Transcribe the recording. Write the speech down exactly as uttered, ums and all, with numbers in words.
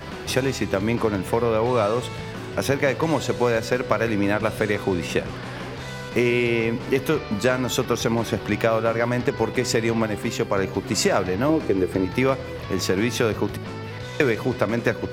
Ya le hice también con el Foro de Abogados acerca de cómo se puede hacer para eliminar la feria judicial. Eh, esto ya nosotros hemos explicado largamente por qué sería un beneficio para el justiciable, ¿no? Que en definitiva el servicio de justicia debe justamente a